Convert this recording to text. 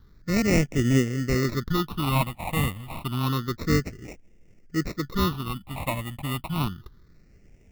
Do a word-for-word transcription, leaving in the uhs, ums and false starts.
That afternoon, there was a patriotic service in one of the churches, which the president decided to attend.